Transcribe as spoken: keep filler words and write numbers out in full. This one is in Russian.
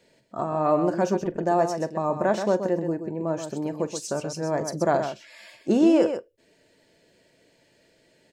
нахожу преподавателя по браш-леттерингу и понимаю, что мне хочется развивать браш. И